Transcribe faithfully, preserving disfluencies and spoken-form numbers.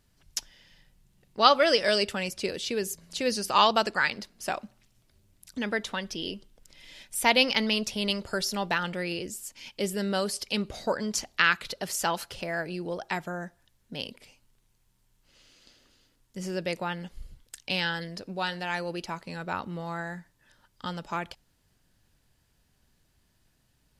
well, really early twenties too. She was she was just all about the grind. So number twenty, setting and maintaining personal boundaries is the most important act of self-care you will ever make. This is a big one, and one that I will be talking about more on the podcast.